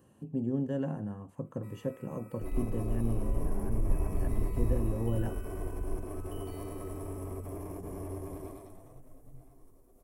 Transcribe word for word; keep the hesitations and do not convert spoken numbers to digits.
مية مليون ده لأ، أنا هافكر بشكل أكبر جدًا يعني عن عن قبل كده، اللي هو لأ.